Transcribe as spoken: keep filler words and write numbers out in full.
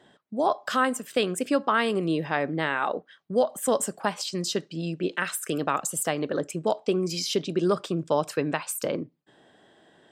What kinds of things, if you're buying a new home now, what sorts of questions should you be asking about sustainability? What things should you be looking for to invest in?